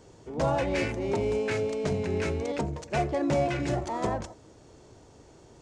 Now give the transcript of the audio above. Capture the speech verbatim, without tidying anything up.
What is it that can make you happy?